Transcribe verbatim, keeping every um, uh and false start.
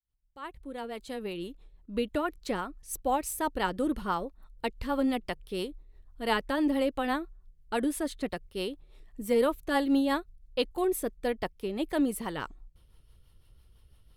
पाठपुराव्याच्या वेळी बिटॉटच्या स्पॉट्सचा प्रादुर्भाव अठ्ठावन्न टक्के, रातांधळेपणा अडुसष्ट टक्के, झेरोफ्थाल्मिया एकोणसत्तर टक्के ने कमी झाला.